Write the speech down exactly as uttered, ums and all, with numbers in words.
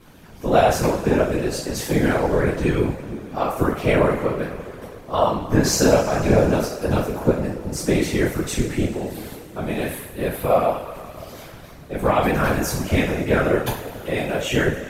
The last little bit of it is, is figuring out what we're going to do uh, for camera equipment. Um, this setup, I do have enough, enough equipment and space here for two people. I mean, if if uh, if Robbie and I did some camping together and uh, shared